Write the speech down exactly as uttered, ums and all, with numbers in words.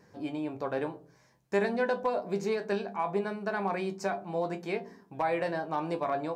ഇനിയും തുടരും. തിരഞ്ഞെടുപ്പ് വിജയത്തിൽ അഭിനന്ദനമറിയിച്ച മോദിക്ക് ബൈഡന് നന്ദി പറഞ്ഞു.